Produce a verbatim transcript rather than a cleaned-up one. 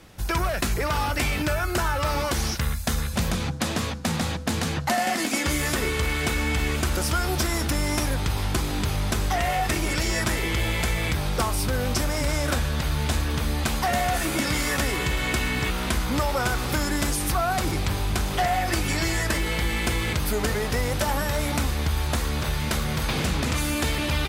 Du, ich lass dich nicht mehr los. Ewige Liebe, das wünsche ich dir. Ewige Liebe, das wünsche ich mir. Ewige Liebe, nur für uns zwei. Ewige Liebe, für mich bei dir daheim.